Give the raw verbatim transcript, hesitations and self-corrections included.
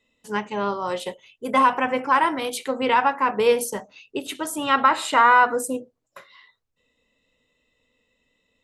naquela loja. E dava pra ver claramente que eu virava a cabeça e, tipo assim, abaixava, assim,